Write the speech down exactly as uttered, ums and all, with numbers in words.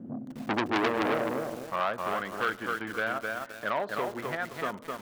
All right, so I want to encourage you to do that. And also, we had some